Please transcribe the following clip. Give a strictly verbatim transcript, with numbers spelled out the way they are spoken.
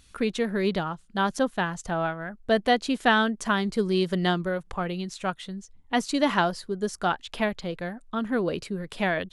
creature hurried off, not so fast, however, but that she found time to leave a number of parting instructions as to the house with the Scotch caretaker on her way to her carriage.